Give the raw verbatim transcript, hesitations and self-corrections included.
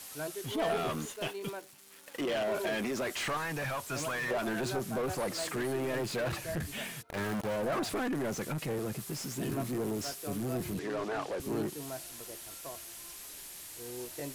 Um, yeah, and he's like trying to help this lady, and they're just both like screaming at each other. And uh, that was funny to me. I was like, okay, like if this is the interview of this movie from here on out, like we're